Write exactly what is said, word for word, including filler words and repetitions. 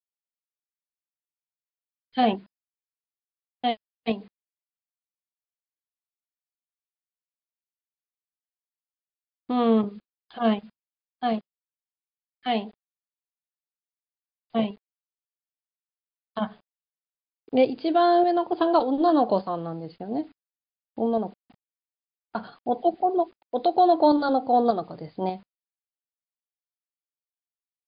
はい。はい。はい。うん。はい。はい。はい。はい。あ、で、一番上の子さんが女の子さんなんですよね。女の子。あ、男の、男の子、女の子、女の子ですね。